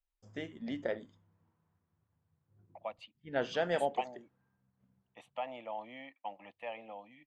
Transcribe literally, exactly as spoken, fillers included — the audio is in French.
C'est l'Italie, Croatie. qui n'a jamais remporté. Espagne, Espagne, ils l'ont eu. Angleterre, ils l'ont eu.